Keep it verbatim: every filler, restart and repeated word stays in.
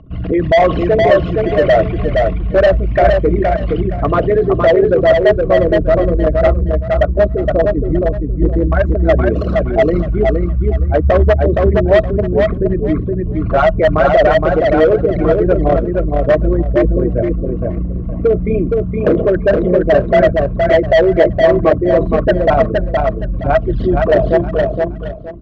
em molde de sociedade. Por essas características, a madeira do país é bastante valorizada no mercado da construção civil e tem mais carinho. Além disso, a Itaúsa possui um ótimo benefício, já que é mais barata que outras madeiras novas, como o efeito, por exemplo. Por fim, é importante ressaltar que a Itaúsa é uma madeira sustentável, já que sua pressão